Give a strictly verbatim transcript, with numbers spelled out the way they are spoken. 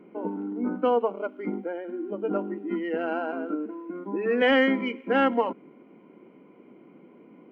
Todos repiten lo del oficial. Le guisamos